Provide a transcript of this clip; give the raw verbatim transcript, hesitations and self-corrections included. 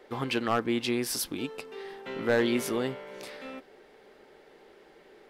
two hundred R B Gs this week very easily.